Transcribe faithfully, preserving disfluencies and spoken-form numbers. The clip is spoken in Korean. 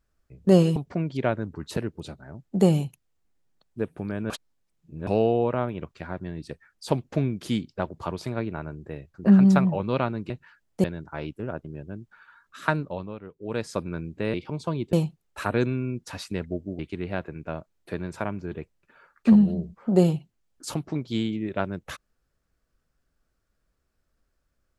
음, 네, 선풍기라는 물체를 보잖아요. 네, 근데 보면은 저랑 이렇게 하면 이제 선풍기라고 바로 생각이 나는데, 근데 한창 음, 언어라는 게 네, 되는 아이들 아니면은 한 언어를 오래 썼는데 형성이 된 네, 다른 자신의 모국 얘기를 해야 된다 되는 사람들의 경우 음, 네. 선풍기라는